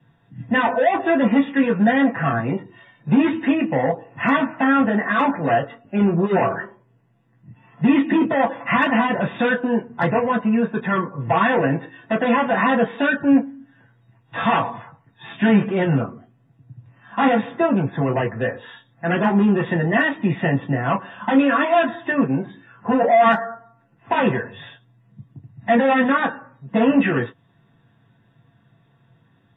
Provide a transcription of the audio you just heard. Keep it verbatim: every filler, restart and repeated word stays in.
Now, all through the history of mankind, these people have found an outlet in war. These people have had a certain, I don't want to use the term violent, but they have had a certain tough streak in them. I have students who are like this, and I don't mean this in a nasty sense now. I mean, I have students who are fighters, and they are not dangerous.